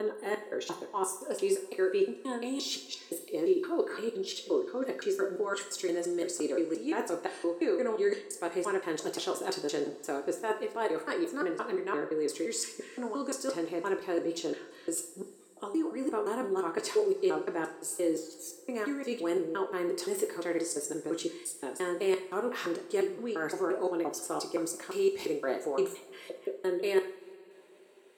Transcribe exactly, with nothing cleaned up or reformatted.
and shop at these Airbnb and she's in the code she's for four stream this mid cedar that's what that will do you know you're but pays on a pension potential at the chin so because that if I do it's not in not really street you know we'll go still ten head on a pelvition is all you really about that I'm not totally about is figuring out your big when outline the tennessee started system which you and and how to get we are over opening up to get them some pitting bread for and and